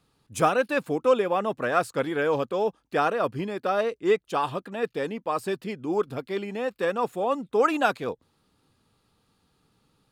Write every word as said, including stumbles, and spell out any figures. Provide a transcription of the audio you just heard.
જ્યારે તે ફોટો લેવાનો પ્રયાસ કરી રહ્યો હતો ત્યારે અભિનેતાએ એક ચાહકને તેની પાસેથી દૂર ધકેલીને તેનો ફોન તોડી નાખ્યો.